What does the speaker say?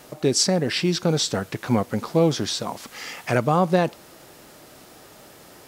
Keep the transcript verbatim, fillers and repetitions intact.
dead center, she's going to start to come up and close herself. At about that